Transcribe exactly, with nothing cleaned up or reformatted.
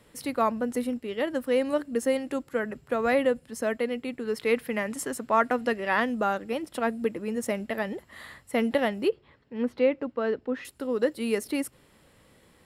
compensation period. The framework designed to pro provide a certainty to the state finances as a part of the grand bargain struck between the center and center and the state to push through the G S T is